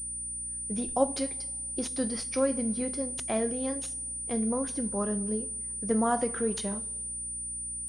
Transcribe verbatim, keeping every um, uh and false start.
The object is to destroy the mutant aliens and, most importantly, the mother creature.